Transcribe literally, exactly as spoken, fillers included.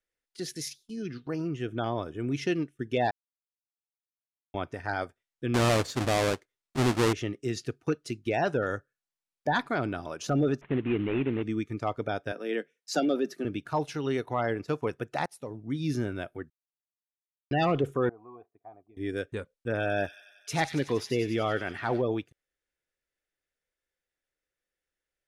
just this huge range of knowledge. And we shouldn't forget, want to have the neurosymbolic integration is to put together background knowledge. Some of it's going to be innate, and maybe we can talk about that later. Some of it's going to be culturally acquired and so forth, but that's the reason that we're now. I'll defer to Louis to kind of give you the, yeah. the technical state of the art on how well we can.